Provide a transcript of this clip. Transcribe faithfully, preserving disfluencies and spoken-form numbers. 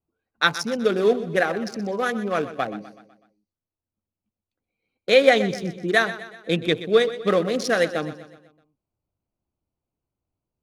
haciéndole un gravísimo daño al país. Ella insistirá en que fue promesa de campaña